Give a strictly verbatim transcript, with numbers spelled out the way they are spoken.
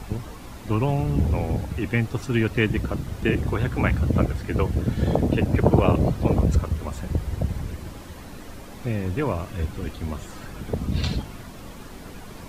ドローンのイベントする予定で買ってごひゃくまい買ったんですけど、結局はほとんど使ってません。えー、では、えーと、いきます。